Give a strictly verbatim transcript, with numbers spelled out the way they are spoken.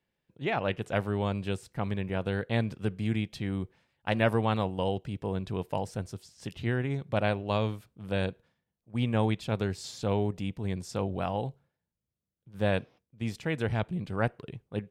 yeah, like it's everyone just coming together, and the beauty to, I never want to lull people into a false sense of security, but I love that we know each other so deeply and so well that these trades are happening directly. Like